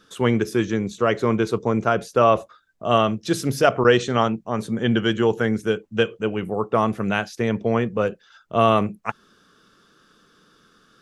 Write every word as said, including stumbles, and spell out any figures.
swing decision, strike zone discipline type stuff. Um, just some separation on on some individual things that that that we've worked on from that standpoint. But um, I